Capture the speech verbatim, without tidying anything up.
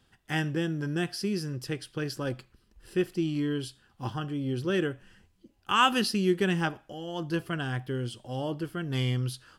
and then the next season takes place like fifty years, one hundred years later, obviously you're going to have all different actors, all different names,